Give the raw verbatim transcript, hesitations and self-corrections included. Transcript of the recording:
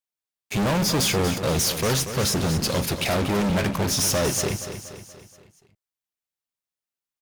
He also served as first president of the Calgary Medical Society.